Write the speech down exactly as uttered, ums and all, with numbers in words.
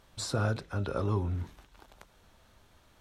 Sad and alone.